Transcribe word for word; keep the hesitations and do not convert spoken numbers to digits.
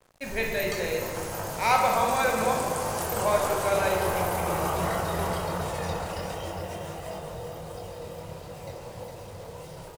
भेटैत अछि। आब हमर मोन भऽ चुकल अछि।